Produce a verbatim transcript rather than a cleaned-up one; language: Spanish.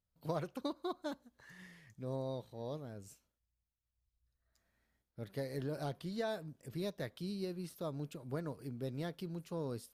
¿Cuarto? No jodas. Porque el- aquí ya, fíjate, aquí he visto a mucho, bueno, venía aquí mucho